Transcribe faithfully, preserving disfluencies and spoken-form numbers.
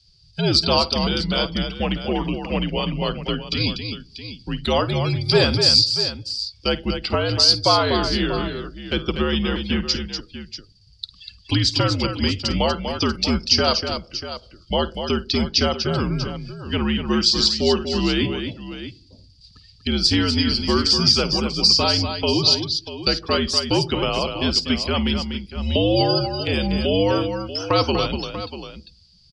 In his document, Matthew twenty-four, Luke twenty-one, Mark thirteen, regarding events that would transpire here at the very near future. Please turn with me to Mark thirteenth chapter. Mark thirteenth chapter. We're going to read verses four through eight. It is here in these verses that one of the signposts that Christ spoke about is becoming more and more prevalent